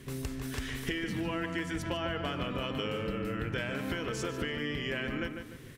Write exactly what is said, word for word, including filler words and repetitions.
His work is inspired by none other than philosophy and